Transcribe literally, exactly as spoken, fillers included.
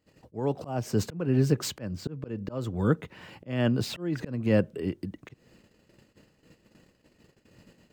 world-class system, but it is expensive, but it does work. And Surrey's going to get... It,